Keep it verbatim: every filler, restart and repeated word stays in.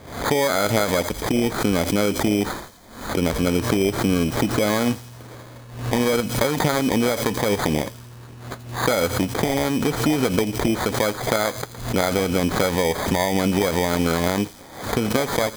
Four, I would have like a piece, then like another piece, then like another piece, and then keep going. And you would every time ended up replacing it. So if you can, just use a big piece of flex top rather than several small ones you have lying around, because most likely